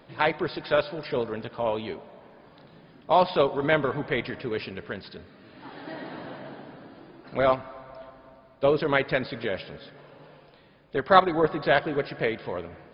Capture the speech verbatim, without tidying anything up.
hyper-successful children to call you. Also, remember who paid your tuition to Princeton. Well, those are my ten suggestions. They're probably worth exactly what you paid for them.